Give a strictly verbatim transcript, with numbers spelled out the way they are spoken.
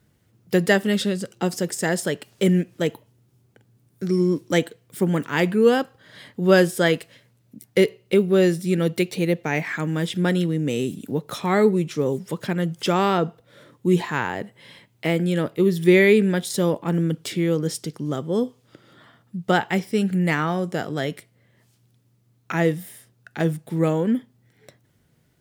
the definition of success, like in like like from when I grew up, was like it it was, you know, dictated by how much money we made, what car we drove, what kind of job we had. And, you know, it was very much so on a materialistic level. But I think now that like I've I've grown,